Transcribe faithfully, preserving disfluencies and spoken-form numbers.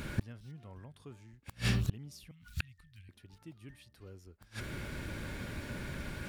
Bienvenue dans l'entrevue, l'émission à l'écoute de l'actualité dieulephitoise.